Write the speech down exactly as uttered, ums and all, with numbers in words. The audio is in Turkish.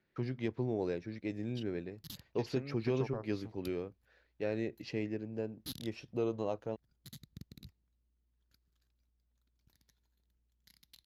Çocuk yapılmamalı yani. Çocuk edinilmemeli. Yoksa Kesinlikle çocuğa da çok çok haklısın. yazık oluyor. Yani şeylerinden, yaşıtlarından, akran